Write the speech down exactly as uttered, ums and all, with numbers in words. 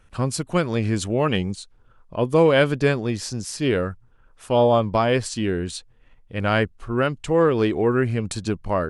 Consequently, his warnings, although evidently sincere, fall on biased ears, and I peremptorily order him to depart.